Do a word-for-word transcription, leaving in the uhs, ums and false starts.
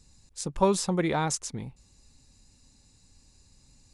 Suppose somebody asks me,